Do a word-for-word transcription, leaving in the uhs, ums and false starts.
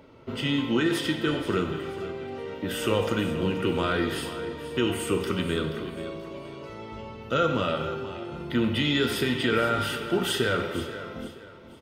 Contigo este teu pranto, e sofre muito mais teu sofrimento. Ama, que um dia sentirás por certo